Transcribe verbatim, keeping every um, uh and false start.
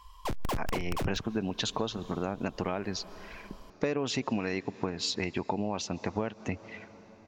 eh, frescos de muchas cosas, ¿verdad? Naturales. Pero sí, como le digo, pues eh, yo como bastante fuerte.